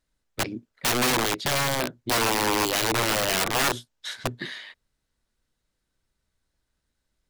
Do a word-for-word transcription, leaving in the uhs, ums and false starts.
carne mechada y algo de arroz.